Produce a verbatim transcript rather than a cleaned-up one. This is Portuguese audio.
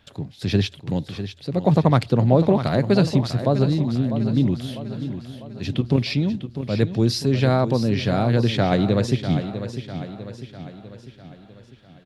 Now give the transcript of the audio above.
Você já deixa tudo pronto. Você vai cortar com a maquita normal e colocar. É coisa simples, você faz ali em minutos. Deixa tudo prontinho, para depois você já planejar, já deixar. A ilha vai ser aqui.